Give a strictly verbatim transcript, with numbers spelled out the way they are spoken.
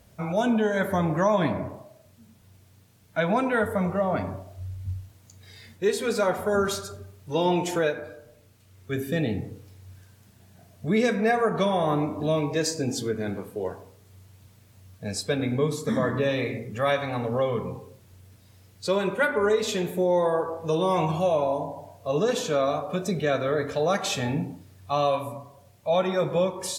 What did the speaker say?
I wonder if I'm growing. I wonder if I'm growing. This was our first long trip with Finney. We have never gone long distance with him before, and spending most of our day driving on the road. So in preparation for the long haul, Alicia put together a collection of audiobooks